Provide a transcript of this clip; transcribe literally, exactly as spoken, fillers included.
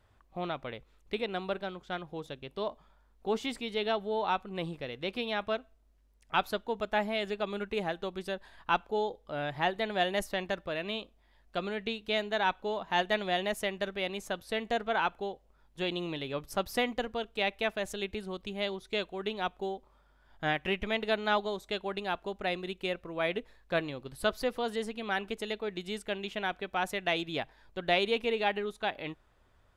होना पड़े, ठीक है, नंबर का नुकसान हो सके, तो कोशिश कीजिएगा वो आप नहीं करें। देखिए यहाँ पर आप सबको पता है as a community health officer आपको हेल्थ एंड वेलनेस सेंटर पर यानी कम्युनिटी के अंदर आपको हेल्थ एंड वेलनेस सेंटर पे यानी सब सेंटर पर आपको ज्वाइनिंग मिलेगी। और सब सेंटर पर क्या क्या फैसिलिटीज़ होती है उसके अकॉर्डिंग आपको ट्रीटमेंट करना होगा, उसके अकॉर्डिंग आपको प्राइमरी केयर प्रोवाइड करनी होगी। तो सबसे फर्स्ट जैसे कि मान के चले कोई डिजीज कंडीशन आपके पास है डायरिया, तो डायरिया के रिगार्डेड उसका